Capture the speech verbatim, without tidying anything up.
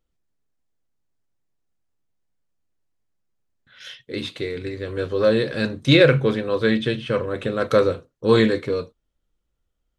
Es que le dice a mi esposa, antier cocinó ceviche de chicharrón aquí en la casa. Uy, le quedó